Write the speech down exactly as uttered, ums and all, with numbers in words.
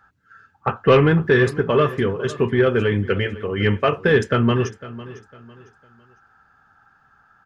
Actualmente este palacio es propiedad del ayuntamiento y en parte está en manos